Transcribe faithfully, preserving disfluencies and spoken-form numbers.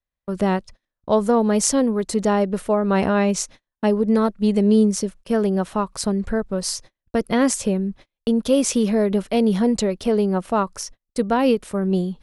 that, although my son were to die before my eyes, I would not be the means of killing a fox on purpose, but asked him, in case he heard of any hunter killing a fox, to buy it for me,